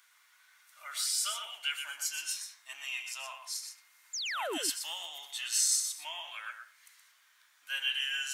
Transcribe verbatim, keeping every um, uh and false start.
are subtle differences in the exhaust. Uh, this bulge is smaller than it is